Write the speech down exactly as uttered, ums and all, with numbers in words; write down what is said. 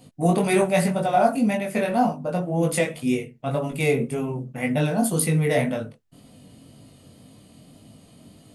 वो तो मेरे को कैसे पता लगा कि मैंने फिर है ना, मतलब वो चेक किए, मतलब उनके जो हैंडल है ना, सोशल मीडिया हैंडल,